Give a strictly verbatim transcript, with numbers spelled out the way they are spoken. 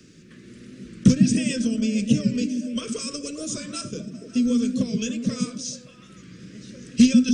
put his hands on me and killed me, my father wasn't going to say nothing. He wasn't calling any cops. He understood.